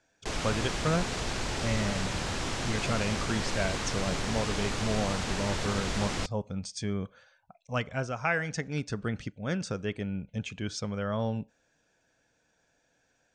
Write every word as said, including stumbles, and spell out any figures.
budgeted for that, and we're trying to increase that to like motivate more developers, more consultants to like as a hiring technique to bring people in so they can introduce some of their own